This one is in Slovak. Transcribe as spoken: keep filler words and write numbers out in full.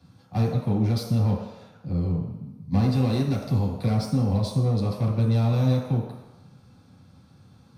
Aj ako úžasného e, majiteľa jednak toho krásneho hlasového zafarbenia, ale aj ako